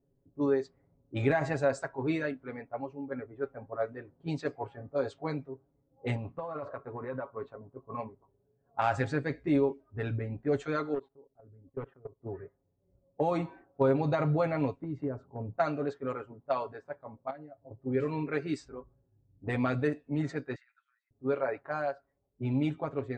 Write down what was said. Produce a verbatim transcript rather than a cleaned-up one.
y gracias a esta acogida implementamos un beneficio temporal del quince por ciento de descuento en todas las categorías de aprovechamiento económico, a hacerse efectivo del veintiocho de agosto al veintiocho de octubre. Hoy podemos dar buenas noticias contándoles que los resultados de esta campaña obtuvieron un registro de más de mil setecientas solicitudes radicadas y mil cuatrocientas